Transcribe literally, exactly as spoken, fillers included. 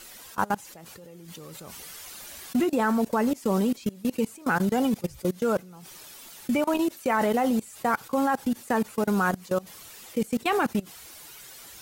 all'aspetto religioso. Vediamo quali sono i cibi che si mangiano in questo giorno. Devo iniziare la lista con la pizza al formaggio, che si chiama pizza